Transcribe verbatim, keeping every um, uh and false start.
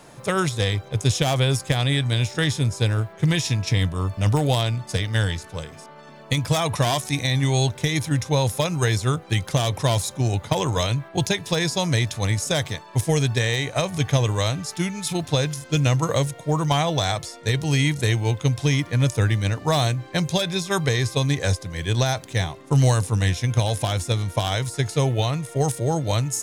Thursday at the Chavez County Administration Center, Commission Chamber, number one, Saint Mary's Place. In Cloudcroft, the annual K through twelve fundraiser, the Cloudcroft School Color Run, will take place on May twenty-second. Before the day of the Color Run, students will pledge the number of quarter-mile laps they believe they will complete in a thirty-minute run, and pledges are based on the estimated lap count. For more information, call five seven five, six oh one, four four one six.